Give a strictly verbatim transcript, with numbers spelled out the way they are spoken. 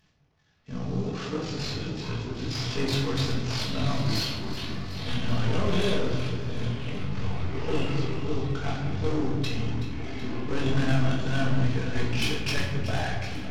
You know, well, for us, it's, it's, it's a taste for sense smells. And you're like, oh yeah, a little, little cotton routine. But then I have to check the back.